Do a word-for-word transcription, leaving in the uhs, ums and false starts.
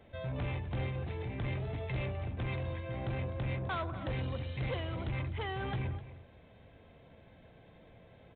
Oh, who, who, who?